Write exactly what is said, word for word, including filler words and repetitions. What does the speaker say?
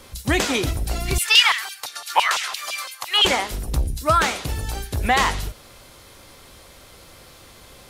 Ricky. Christina. Mark. Mita. Ryan. Matt.